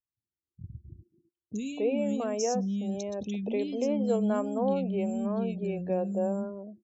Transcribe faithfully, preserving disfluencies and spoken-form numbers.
Ты, моя смерть, приблизил на многие-многие года.